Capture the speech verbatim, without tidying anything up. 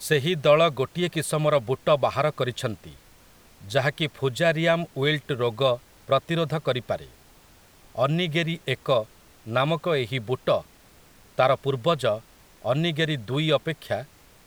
ସେହି ଦଳ ଗୋଟିଏ କିସମର ବୁଟ ବାହାର କରିଛନ୍ତି, ଯାହାକି ଫୁଜାରିଆମ୍ ୱିଲ୍ଟ ରୋଗ ପ୍ରତିରୋଧ କରିପାରେ । ଅନିଗେରି ଏକ ନାମକ ଏହି ବୁଟ ତା'ର ପୂର୍ବଜ ଅନିଗେରି ଦୁଇ ଅପେକ୍ଷା